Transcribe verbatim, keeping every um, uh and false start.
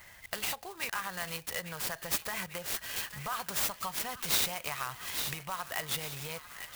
الحكومة أعلنت أنه ستستهدف بعض الثقافات الشائعة ببعض الجاليات